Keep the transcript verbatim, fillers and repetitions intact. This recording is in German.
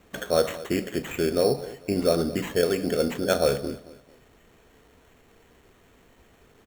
bleibt Tetritz Schönau in seinen bisherigen Grenzen erhalten.